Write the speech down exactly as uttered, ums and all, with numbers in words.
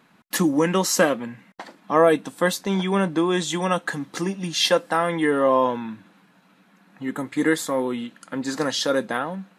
to Windows seven. Alright, the first thing you want to do is you want to completely shut down your um your computer. So you, I'm just gonna shut it down.